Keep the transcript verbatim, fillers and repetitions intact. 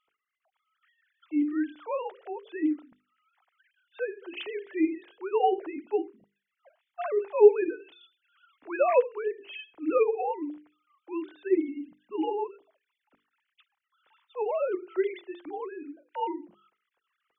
Hebrews twelve fourteen says the sheep peace with all people, and holiness, without which no one will see the Lord. So I have preached this morning on